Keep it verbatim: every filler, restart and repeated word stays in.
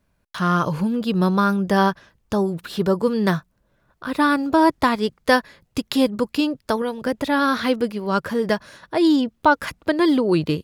ꯊꯥ ꯑꯍꯨꯝꯒꯤ ꯃꯃꯥꯡꯗ ꯇꯧꯈꯤꯕꯒꯨꯝꯅ ꯑꯔꯥꯟꯕ ꯇꯥꯔꯤꯛꯇ ꯇꯤꯀꯦꯠ ꯕꯨꯀꯤꯡ ꯇꯧꯔꯝꯒꯗ꯭ꯔꯥ ꯍꯥꯏꯕꯒꯤ ꯋꯥꯈꯜꯗ ꯑꯩ ꯄꯥꯈꯠꯄꯅ ꯂꯣꯏꯔꯦ꯫